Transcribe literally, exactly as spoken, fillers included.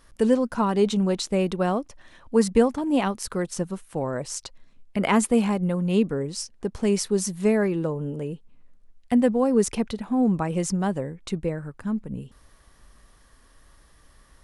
The little cottage in which they dwelt was built on the outskirts of a forest, and as they had no neighbors, the place was very lonely, and the boy was kept at home by his mother to bear her company.